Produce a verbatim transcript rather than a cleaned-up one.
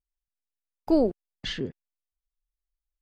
故事